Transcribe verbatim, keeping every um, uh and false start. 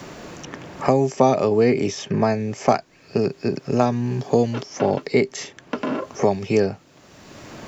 How Far away IS Man Fatt Lam Home For Aged from here